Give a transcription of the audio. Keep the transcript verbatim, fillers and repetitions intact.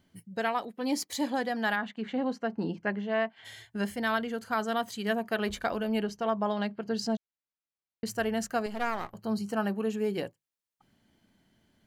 brala úplně s přehledem narážky všech ostatních, takže ve finále, když odcházela třída, ta Karlička ode mě dostala balonek, protože jsem říkala, že jsi tady dneska vyhrála, o tom zítra nebudeš vědět.